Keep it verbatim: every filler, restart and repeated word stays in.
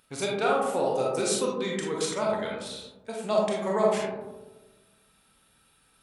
Is it doubtful that this would lead to extravagance, if not to corruption?